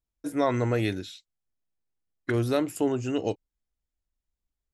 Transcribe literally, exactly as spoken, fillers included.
ne anlama gelir? Gözlem sonucunu o-